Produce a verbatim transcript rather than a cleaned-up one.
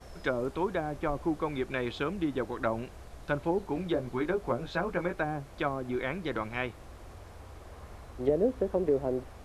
trợ tối đa cho khu công nghiệp này sớm đi vào hoạt động. Thành phố cũng dành quỹ đất khoảng sáu trăm héc ta cho dự án giai đoạn hai. Nhà nước sẽ không điều hành